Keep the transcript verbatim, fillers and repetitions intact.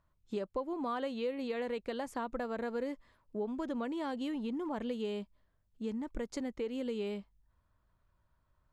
எப்பவும் மாலை ஏழு ஏழரைக்கெல்லாம் சாப்பிட வர்றவரு ஒன்பது மணி ஆகியும் இன்னும் வரலையே, என்ன பிரச்சனை தெரியலையே.